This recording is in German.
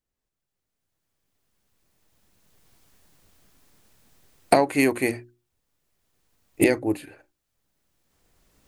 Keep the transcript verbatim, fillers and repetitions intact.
Ah, okay, okay. Ja, gut.